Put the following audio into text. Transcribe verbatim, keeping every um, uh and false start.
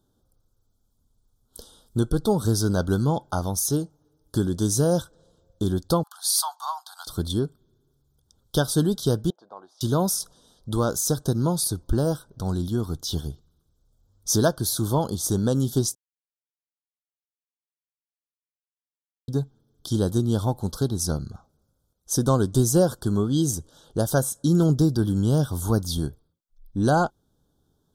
Ne peut-on raisonnablement avancer que le désert est le temple sans bornes de notre Dieu? Car celui qui habite dans le silence doit certainement se plaire dans les lieux retirés. C'est là que souvent il s'est manifesté qu'il a daigné rencontrer les hommes. C'est dans le désert que Moïse, la face inondée de lumière, voit Dieu. Là,